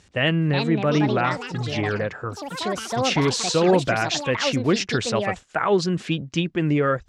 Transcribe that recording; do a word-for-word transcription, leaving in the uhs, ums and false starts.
Then everybody laughed and jeered at her, and she was so abashed that she wished herself a thousand feet deep in the earth.